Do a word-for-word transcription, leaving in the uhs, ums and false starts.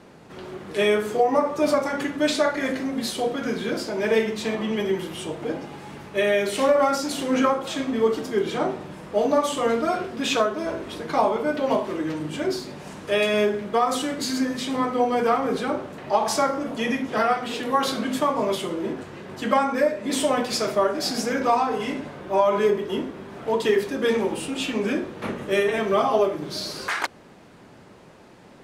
E, formatta zaten kırk beş dakika yakın bir sohbet edeceğiz. Yani nereye gideceğini bilmediğimiz bir sohbet. E, sonra ben size soru cevap için bir vakit vereceğim. Ondan sonra da dışarıda işte kahve ve donatlara gömüleceğiz. E, ben sürekli sizle iletişim halinde olmaya devam edeceğim. Aksaklık, gedik, herhangi bir şey varsa lütfen bana söyleyin. Ki ben de bir sonraki seferde sizleri daha iyi ağırlayabileyim. O keyif de benim olsun. Şimdi e, Emrah'ı alabiliriz.